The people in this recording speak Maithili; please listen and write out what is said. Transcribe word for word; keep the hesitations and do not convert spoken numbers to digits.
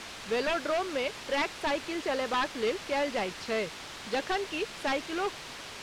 वेलोड्रोम में ट्रैक साइकिल चलेबाक लेल कयल जाइत छै, जखन कि साइकिलो